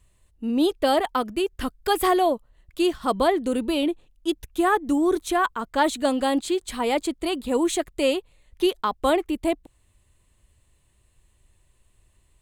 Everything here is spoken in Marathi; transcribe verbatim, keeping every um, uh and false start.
मी तर अगदी थक्क झालो की हबल दुर्बीण इतक्या दूरच्या आकाशगंगांची छायाचित्रे घेऊ शकते की आपण तिथे